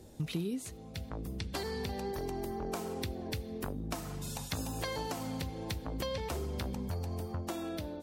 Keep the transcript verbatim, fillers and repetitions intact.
Please.